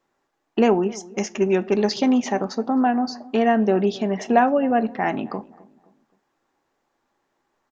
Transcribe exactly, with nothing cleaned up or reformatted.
Lewis escribió que los jenízaros otomanos eran de origen eslavo y balcánico.